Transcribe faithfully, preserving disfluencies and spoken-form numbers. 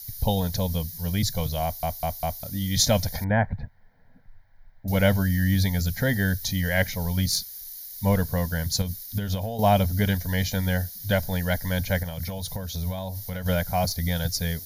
pull until the release goes off. off, off, off. You still have to connect whatever you're using as a trigger to your actual release motor program. So there's a whole lot of good information in there. Definitely recommend checking out Joel's course as well. Whatever that costs, again, I'd say